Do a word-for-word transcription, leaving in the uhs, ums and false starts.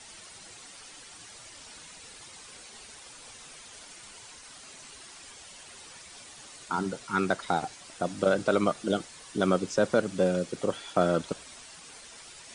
عندك عندك حق. طب انت لما لما لما بتسافر ب- بتروح